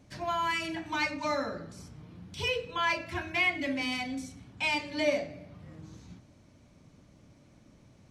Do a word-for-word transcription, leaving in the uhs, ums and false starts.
Incline my words. Keep my commandments and live.